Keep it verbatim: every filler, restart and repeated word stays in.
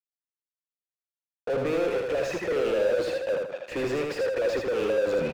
obey classical laws of physics, classical laws of